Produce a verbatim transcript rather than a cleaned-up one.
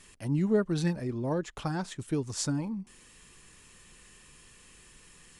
and you represent a large class who feel the same?